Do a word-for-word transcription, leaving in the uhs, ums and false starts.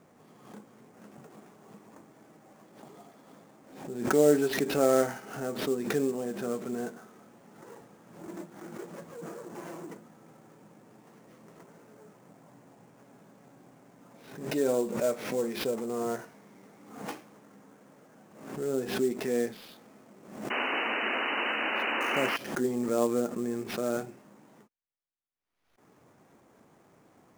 The gorgeous guitar. I absolutely couldn't wait to open it. Guild F forty-seven R. Really sweet case. Crushed green velvet on the inside.